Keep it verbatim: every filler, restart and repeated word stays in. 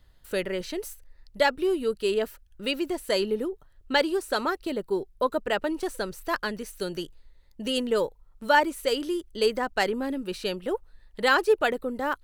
Federations, డబ్ల్యూయూకేఎఫ్ వివిధ శైలులు మరియు సమాఖ్యలకు ఒక ప్రపంచ సంస్థ అందిస్తుంది, దీనిలో వారి శైలి లేదా పరిమాణం విషయంలో రాజీ పడకుండా.